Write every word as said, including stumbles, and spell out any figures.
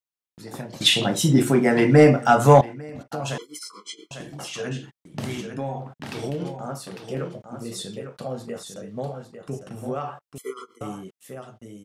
Je vous ai fait un petit schéma ici. Des fois, il y avait même avant, quand j'avais jeune, des bancs ronds hein, sur lesquels on pouvait se mettre transversalement pour pouvoir faire des, faire des